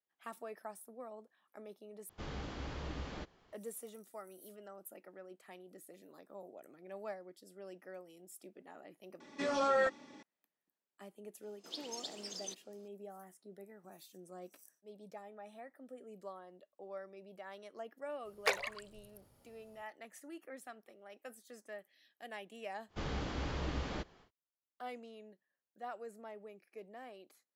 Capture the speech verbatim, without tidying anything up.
halfway across the world are making a, de- a decision for me, even though it's like a really tiny decision, like, oh, what am I going to wear, which is really girly and stupid now that I think of it. I think it's really cool, and eventually maybe I'll ask you bigger questions, like maybe dyeing my hair completely blonde, or maybe dyeing it like Rogue, like maybe doing that next week or something. Like, that's just a an idea. I mean, that was my wink goodnight.